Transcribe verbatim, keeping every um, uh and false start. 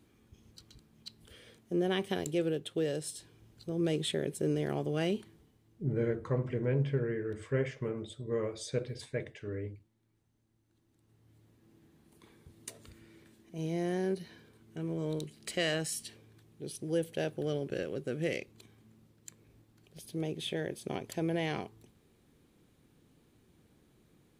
And then I kind of give it a twist. We'll make sure it's in there all the way. The complimentary refreshments were satisfactory. And I'm a little test, just lift up a little bit with the pick, just to make sure it's not coming out.